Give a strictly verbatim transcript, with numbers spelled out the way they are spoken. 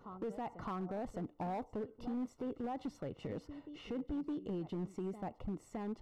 is that Congress and all thirteen state legislatures should be the agencies that can send